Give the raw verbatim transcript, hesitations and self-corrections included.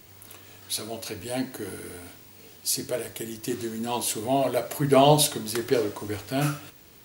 Nous savons très bien que ce n'est pas la qualité dominante. Souvent, la prudence, comme disait Pierre de Coubertin,